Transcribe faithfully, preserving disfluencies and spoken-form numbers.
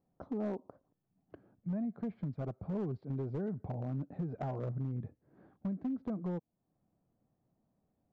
cloak. Many Christians had opposed and deserted Paul in his hour of need. When things don't go